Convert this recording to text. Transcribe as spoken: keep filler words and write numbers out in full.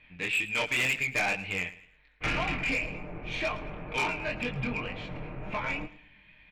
There should not be anything bad in here. Okay, so, on the to-do list, find...